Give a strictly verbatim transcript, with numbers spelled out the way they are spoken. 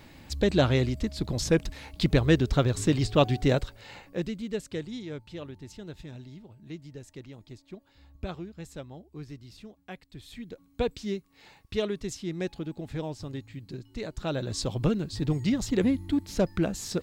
Respecte la réalité de ce concept qui permet de traverser l'histoire du théâtre. Des didascalies, Pierre Le Tessier en a fait un livre, Les didascalies en question, paru récemment aux éditions Actes Sud Papier. Pierre Le Tessier, maître de conférences en études théâtrales à la Sorbonne, c'est donc dire s'il avait toute sa place